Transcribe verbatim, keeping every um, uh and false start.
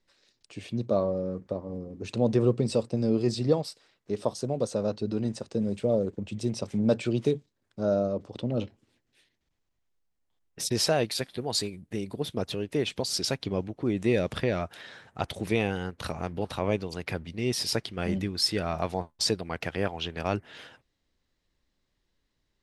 tu finis par, euh, par euh, justement développer une certaine résilience. Et forcément, bah, ça va te donner une certaine, tu vois, euh, comme tu disais, une certaine maturité euh, pour ton âge. C'est ça, exactement. C'est des grosses maturités. Et je pense que c'est ça qui m'a beaucoup aidé après à, à trouver un, tra- un bon travail dans un cabinet. C'est ça qui m'a Mm. aidé aussi à avancer dans ma carrière en général.